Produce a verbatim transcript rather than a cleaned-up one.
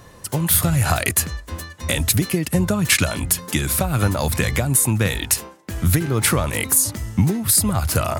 und Freiheit. Entwickelt in Deutschland, gefahren auf der ganzen Welt. Velotronics. Move smarter.